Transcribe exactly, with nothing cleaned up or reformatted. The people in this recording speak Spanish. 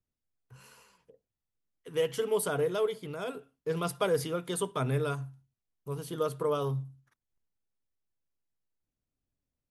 De hecho, el mozzarella original es más parecido al queso panela. No sé si lo has probado.